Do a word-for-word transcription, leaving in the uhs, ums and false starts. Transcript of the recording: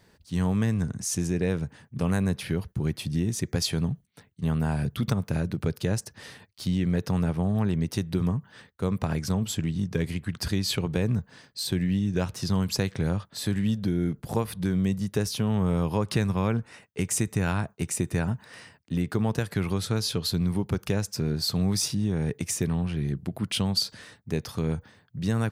qui emmène ses élèves dans la nature pour étudier. C'est passionnant. Il y en a tout un tas de podcasts qui mettent en avant les métiers de demain, comme par exemple celui d'agricultrice urbaine, celui d'artisan upcycler, celui de prof de méditation euh, rock'n'roll, et cetera, et cetera. Les commentaires que je reçois sur ce nouveau podcast sont aussi euh, excellents. J'ai beaucoup de chance d'être euh, bien accompagné